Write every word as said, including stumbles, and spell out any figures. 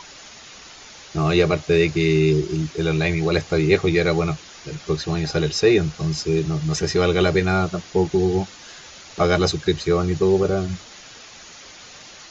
No, y aparte de que el, el online igual está viejo y ahora, bueno, el próximo año sale el seis, entonces no, no sé si valga la pena tampoco pagar la suscripción y todo para,